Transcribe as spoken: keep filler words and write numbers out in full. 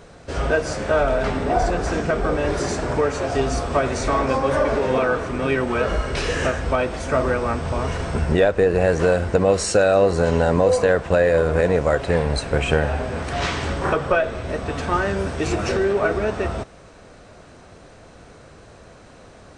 That's uh, Incense and Peppermints, of course, is probably the song that most people are familiar with uh, by Strawberry Alarm Clock. Yep, it has the, the most sales and uh, most airplay of any of our tunes, for sure. Uh, but at the time, is it true? I read that